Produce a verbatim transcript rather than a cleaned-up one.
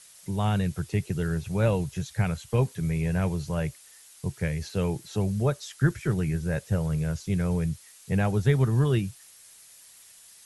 line in particular as well just kind of spoke to me, and I was like, okay, so so what scripturally is that telling us, you know? And and I was able to really